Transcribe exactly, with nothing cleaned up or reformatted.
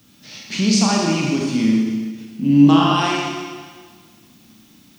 Peace I leave with you, my